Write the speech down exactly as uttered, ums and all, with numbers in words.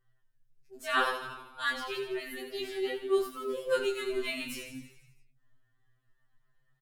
যা আজকের প্রেজেন্টেশনের প্রস্তুতি তো দিতে ভুলে গেছি।